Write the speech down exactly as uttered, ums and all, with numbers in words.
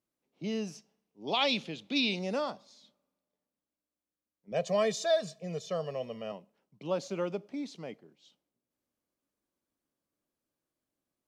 His life is being in us. And that's why he says in the Sermon on the Mount, blessed are the peacemakers.